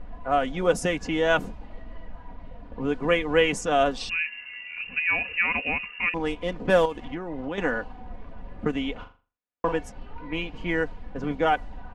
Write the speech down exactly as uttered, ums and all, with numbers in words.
uh, U S A T F. It was a great race. Uh, Infeld, your winner for the performance meet here, as we've got